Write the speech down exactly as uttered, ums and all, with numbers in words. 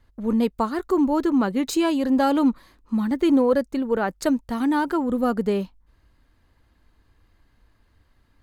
உன்னைப் பார்க்கும்போது மகிழ்ச்சியா இருந்தாலும் மனதின் ஓரத்தில் ஒரு அச்சம் தானாக உருவாகுதே